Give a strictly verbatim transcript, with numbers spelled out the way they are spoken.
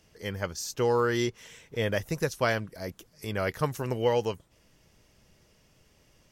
and have a story. And I think that's why I'm, I, you know, I come from the world of